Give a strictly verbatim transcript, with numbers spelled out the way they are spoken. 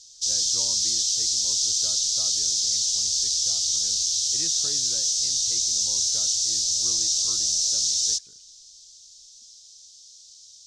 that Joel Embiid is taking most of the shots. You saw the other game, twenty-six shots for him. It is crazy that him taking the most shots is really hurting the seventy-sixers.